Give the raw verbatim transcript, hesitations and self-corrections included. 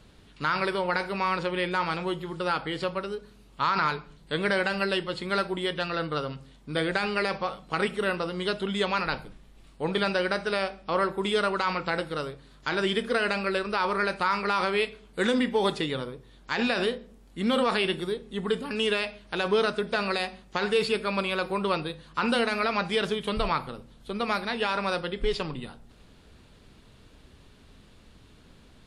நாங்கள் இதுவும் வடக்கு மாகாண சபையில் எல்லாம் அனுபவிச்சு விட்டதா பேசப்படுது. ஆனால் எங்கட இடங்களில் இப்போ சிங்கள குடியேற்றங்கள் என்றதும் இந்த இடங்களை ப பறிக்கிறன்றதும் மிக துல்லியமாக நடக்குது. ஒன்றில் அந்த இடத்துல அவர்கள் குடியேற விடாமல் தடுக்கிறது, அல்லது இருக்கிற இடங்கள்ல இருந்து அவர்களை தாங்களாகவே எழும்பி போக செய்கிறது, அல்லது இன்னொரு வகை இருக்குது, இப்படி தண்ணீரை அல்ல வேற திட்டங்களை பல்தேசிய கம்பெனிகளை கொண்டு வந்து அந்த இடங்களை மத்திய அரசுக்கு சொந்தமாக்குறது. சொந்தமாக்கினா யாரும் அதை பற்றி பேச முடியாது.